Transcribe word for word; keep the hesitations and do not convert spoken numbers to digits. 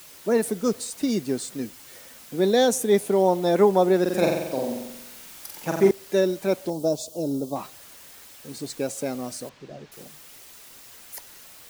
Vad är det för gudstid just nu? Vi läser ifrån Romarbrevet tretton, kapitel tretton, vers elva. Och så ska jag säga några saker därifrån.